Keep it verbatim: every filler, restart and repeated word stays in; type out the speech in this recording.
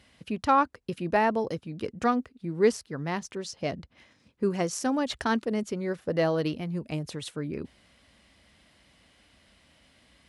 If you talk, if you babble, if you get drunk, you risk your master's head, who has so much confidence in your fidelity and who answers for you.